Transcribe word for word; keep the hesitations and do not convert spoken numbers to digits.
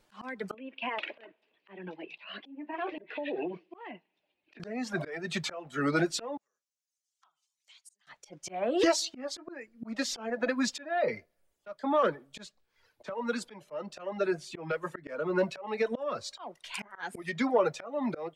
Hard to believe, Kat, but I don't know what you're talking about. Nicole. What? Today's the day that you tell Drew that it's over. Oh, that's not today. Yes, yes, we decided that it was today. Now, come on, just tell him that it's been fun, tell him that it's you'll never forget him, and then tell him to get lost. Oh, Cass. Well, you do want to tell him, don't